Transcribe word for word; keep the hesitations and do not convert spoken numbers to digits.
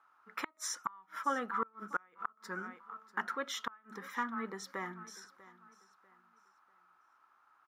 The kids are fully grown by autumn, at which time the family disbands.